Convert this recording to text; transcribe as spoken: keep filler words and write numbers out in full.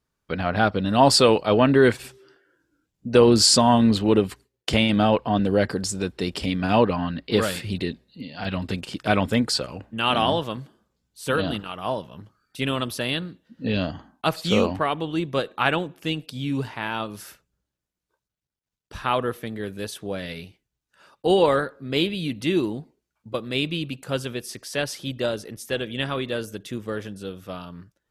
and how it happened. And also, I wonder if those songs would have came out on the records that they came out on if right. he did. I don't think. He, I don't think so. Not um, all of them. Certainly yeah. not all of them. Do you know what I'm saying? Yeah. A few so. probably, but I don't think you have Powderfinger this way. Or maybe you do, but maybe because of its success, he does, instead of, you know how he does the two versions of um,